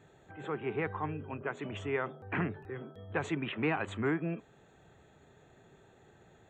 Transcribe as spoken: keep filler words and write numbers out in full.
Die soll hierher kommen und dass sie mich sehr, dass sie mich mehr als mögen.